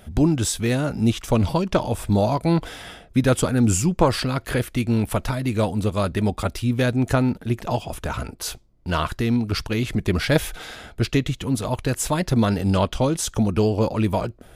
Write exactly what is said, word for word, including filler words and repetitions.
Bundeswehr nicht von heute auf morgen wieder zu einem super schlagkräftigen Verteidiger unserer Demokratie werden kann, liegt auch auf der Hand. Nach dem Gespräch mit dem Chef bestätigt uns auch der zweite Mann in Nordholz, Kommodore Oliver